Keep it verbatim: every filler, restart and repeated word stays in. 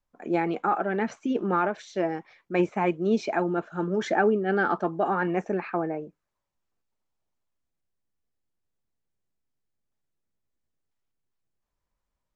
يعني اقرا نفسي ما اعرفش، ما يساعدنيش او ما افهمهوش قوي ان انا اطبقه على الناس اللي حواليا.